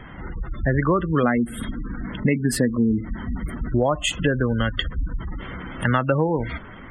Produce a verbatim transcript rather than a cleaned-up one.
As you go through life, make this a goal. Watch the donut, and not the hole.